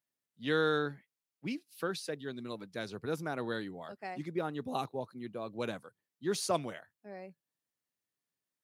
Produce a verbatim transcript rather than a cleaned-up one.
you're, we first said you're in the middle of a desert, but it doesn't matter where you are. Okay. You could be on your block, walking your dog, whatever. You're somewhere. All right.